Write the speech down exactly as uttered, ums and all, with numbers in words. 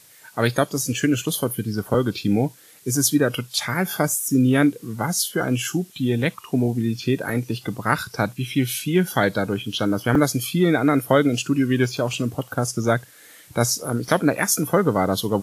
Aber ich glaube, das ist ein schönes Schlusswort für diese Folge, Timo. Es ist wieder total faszinierend, was für einen Schub die Elektromobilität eigentlich gebracht hat, wie viel Vielfalt dadurch entstanden ist. Wir haben das in vielen anderen Folgen in Studiovideos hier auch schon im Podcast gesagt, dass, ähm, ich glaube in der ersten Folge war das sogar,